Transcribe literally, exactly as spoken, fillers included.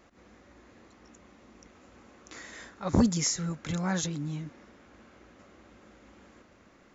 выйди из своего приложения